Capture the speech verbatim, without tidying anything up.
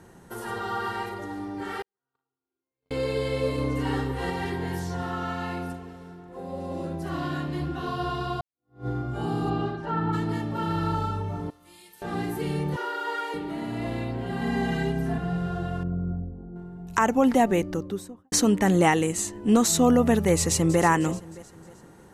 Árbol de abeto, tus hojas son tan leales, no solo verdeces en verano,